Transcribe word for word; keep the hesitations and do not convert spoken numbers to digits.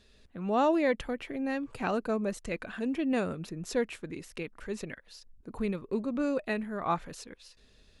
And while we are torturing them, Calico must take a hundred gnomes and search for the escaped prisoners, the Queen of Oogaboo and her officers.